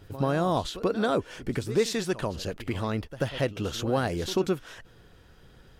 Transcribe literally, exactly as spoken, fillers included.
my arse. But no, because this is the concept behind the Headless Way, a sort of